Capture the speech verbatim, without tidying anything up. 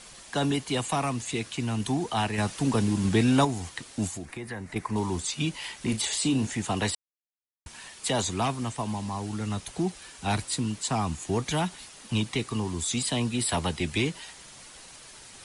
ka mety afara amin'ny fiankinandoha ary ahatonga ny olombelona ho voaketra ny teknôlôjia ny tsy ny fifandraisana tsy azo lavina fa mamaha olana tokoa ary tsy mitsaha mivoatra ny teknôlôjia saingy zava-dehibe